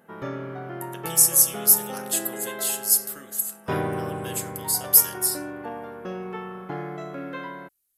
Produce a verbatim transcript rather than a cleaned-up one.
The pieces use Lashkovich's proof on non-measurable subsets.